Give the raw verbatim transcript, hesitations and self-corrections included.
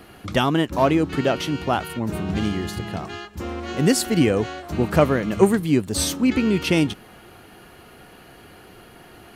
dominant audio production platform for many years to come. In this video, we'll cover an overview of the sweeping new changes